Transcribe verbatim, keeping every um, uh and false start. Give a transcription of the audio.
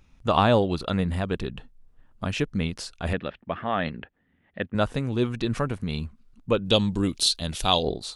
The isle was uninhabited. My shipmates I had left behind, and nothing lived in front of me but dumb brutes and fowls.